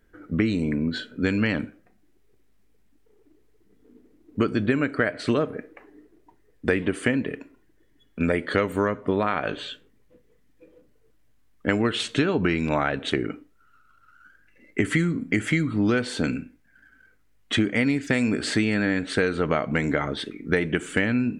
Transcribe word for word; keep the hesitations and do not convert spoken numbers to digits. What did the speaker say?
beings than men. But the Democrats love it. They defend it, and they cover up the lies. And we're still being lied to. If you if you listen to anything that C N N says about Benghazi, they defend